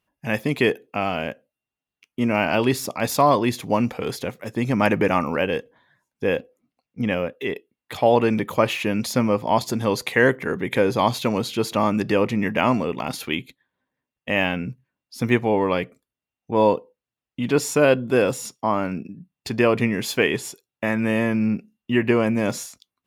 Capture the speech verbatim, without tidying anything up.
And I think it, uh, you know, at least I saw at least one post, I think it might have been on Reddit, that, you know, it called into question some of Austin Hill's character, because Austin was just on the Dale Junior Download last week. And some people were like, well, you just said this on to Dale Junior's face, and then you're doing this